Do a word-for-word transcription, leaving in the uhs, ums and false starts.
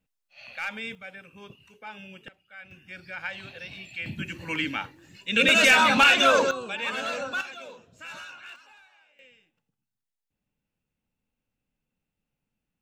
Kami Brotherhood Kupang mengucapkan Dirgahayu R I ke tujuh puluh lima. Indonesia maju, Brotherhood maju. Salam.